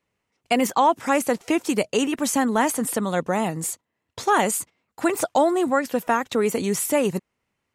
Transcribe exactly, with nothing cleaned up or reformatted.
And is all priced at fifty to eighty percent less than similar brands. Plus, Quince only works with factories that use safe